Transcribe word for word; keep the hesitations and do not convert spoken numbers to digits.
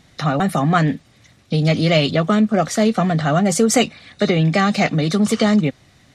台灣訪問。連日以嚟，有關佩洛西訪問台灣嘅消息不斷加劇美中之間